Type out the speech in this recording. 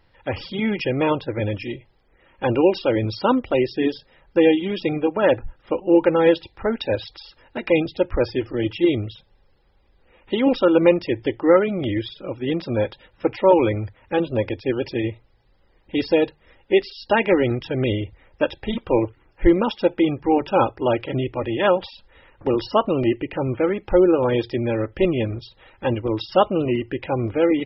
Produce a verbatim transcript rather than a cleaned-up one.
a huge amount of energy, and also in some places they are using the web for organized protests against oppressive regimes. He also lamented the growing use of the internet for trolling and negativity. He said, "It's staggering to me that people who must have been brought up like anybody else will suddenly become very polarized in their opinions and will suddenly become very